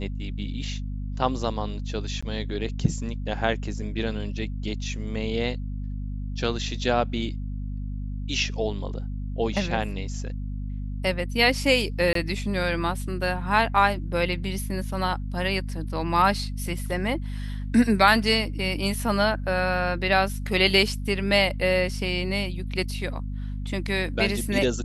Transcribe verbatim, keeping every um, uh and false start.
dediği bir iş. Tam zamanlı çalışmaya göre kesinlikle herkesin bir an önce geçmeye çalışacağı bir iş olmalı. O iş Evet. her neyse. Evet ya şey e, düşünüyorum aslında her ay böyle birisinin sana para yatırdığı o maaş sistemi bence e, insanı e, biraz köleleştirme e, şeyini yükletiyor. Çünkü Bence birisine birazı